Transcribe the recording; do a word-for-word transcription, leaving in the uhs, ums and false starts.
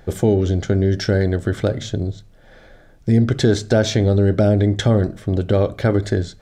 falls into a new train of reflections. The impetus dashing on the rebounding torrent from the dark cavities